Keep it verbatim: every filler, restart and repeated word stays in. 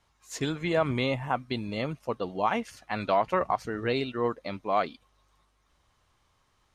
Sylvia may have been named for the wife and daughter of a railroad employee.